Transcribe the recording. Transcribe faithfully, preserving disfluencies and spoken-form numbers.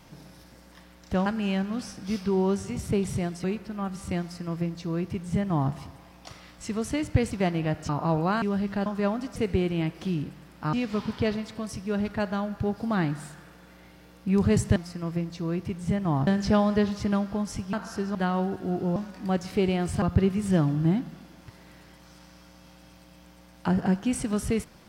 Então, a menos de doze, seiscentos e oito, novecentos e noventa e oito e dezenove. Se vocês perceberem a negativa ao lado, o arrecadação, vamos ver onde receberem aqui a negativa, porque a gente conseguiu arrecadar um pouco mais. E o restante, noventa e oito e dezenove. O restante é onde a gente não conseguiu, vocês vão dar o, o, uma diferença, a previsão, né? Aqui, se vocês